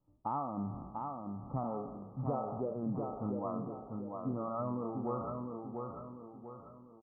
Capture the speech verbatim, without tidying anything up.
Alan, Alan kind of got together in different ways, you know, our own little work, our own little work.